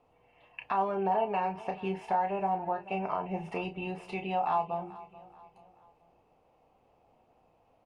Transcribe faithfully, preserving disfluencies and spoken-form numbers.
Allen then announced that he started on working on his debut studio album.